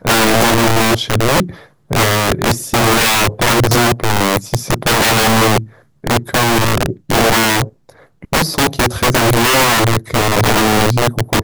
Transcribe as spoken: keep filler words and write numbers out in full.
euh, chez lui. Euh, et si, euh, par exemple, euh, si c'est pas un ami et que euh, il a le son qui est très agréable avec euh, de la musique ou quoi